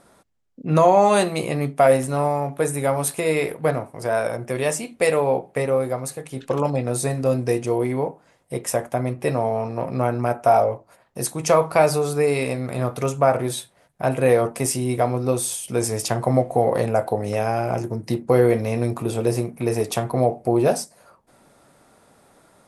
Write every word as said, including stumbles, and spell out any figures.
No, en mi, en mi país no, pues digamos que, bueno, o sea, en teoría sí, pero, pero digamos que aquí por lo menos en donde yo vivo, exactamente no, no, no han matado. He escuchado casos de en, en otros barrios alrededor que sí, digamos, los les echan como co- en la comida algún tipo de veneno, incluso les, in- les echan como pullas.